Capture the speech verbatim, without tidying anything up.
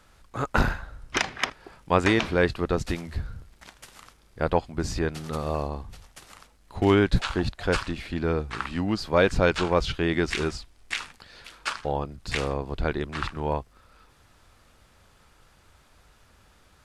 Mal sehen, vielleicht wird das Ding ja doch ein bisschen äh, Kult, kriegt kräftig viele Views, weil es halt sowas Schräges ist. Und äh, wird halt eben nicht nur